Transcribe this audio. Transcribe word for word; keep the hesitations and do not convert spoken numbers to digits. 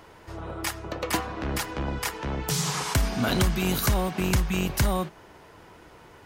منو بی خوابی و بی تاب